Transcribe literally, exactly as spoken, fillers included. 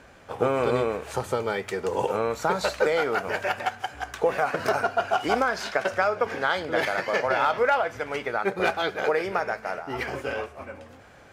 本当に刺さないけど、うんうん、刺していうのこれ今しか使う時ないんだから、これこれ油はいつでもいいけど、これこれ今だから。